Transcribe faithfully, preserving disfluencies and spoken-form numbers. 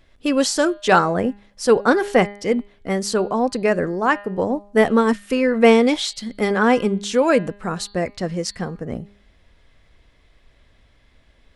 He was so jolly, so unaffected, and so altogether likable that my fear vanished, and I enjoyed the prospect of his company.